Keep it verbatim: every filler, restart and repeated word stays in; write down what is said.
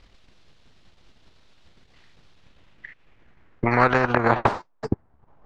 امال ايه اللي بيحصل؟